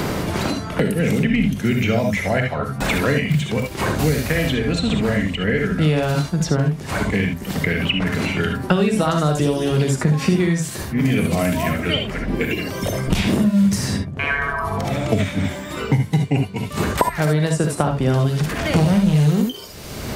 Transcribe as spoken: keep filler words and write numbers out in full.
Wait, wait, what do you mean good job, try hard? Ranked? What? Wait, K J, this is ranked, right? Or no? Yeah, that's right. Okay, okay, just making sure. At least I'm not the only one who's confused. You need to find me, I'm just like, get you. Irina said stop yelling.